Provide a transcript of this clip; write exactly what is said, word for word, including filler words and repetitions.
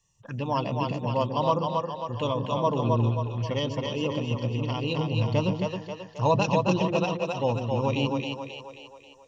قدموا على امريكا في موضوع القمر، وطلعوا القمر والمشاريع الفضائيه وكانوا متفقين عليهم وهكذا. فهو بقى كان كل حاجه بقى افتراض، اللي هو ايه